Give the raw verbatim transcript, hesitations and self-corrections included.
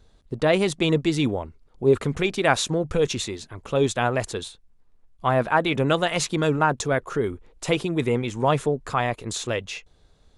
The day has been a busy one. We have completed our small purchases and closed our letters. I have added another Eskimo lad to our crew, taking with him his rifle, kayak and sledge.